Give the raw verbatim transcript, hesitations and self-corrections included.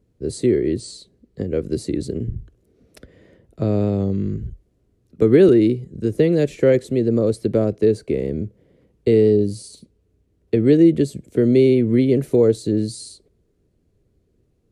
the series and of the season. Um, but really, the thing that strikes me the most about this game is it really just, for me, reinforces